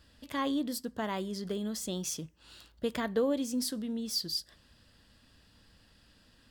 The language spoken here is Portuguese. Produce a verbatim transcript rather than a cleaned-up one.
caídos do paraíso da inocência, pecadores insubmissos,